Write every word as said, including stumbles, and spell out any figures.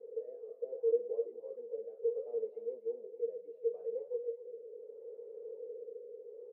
थोड़े बहुत important point आपको पता होने चाहिए जो मुख्य न्यायाधीश के बारे में होते हैं।